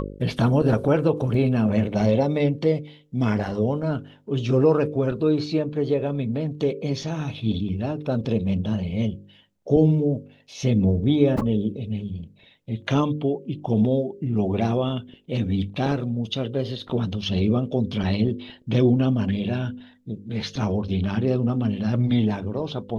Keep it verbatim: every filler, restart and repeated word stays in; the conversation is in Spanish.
Estamos de acuerdo, Corina, verdaderamente Maradona, pues yo lo recuerdo y siempre llega a mi mente esa agilidad tan tremenda de él, cómo se movía en el, en el, el campo y cómo lograba evitar muchas veces cuando se iban contra él de una manera extraordinaria, de una manera milagrosa.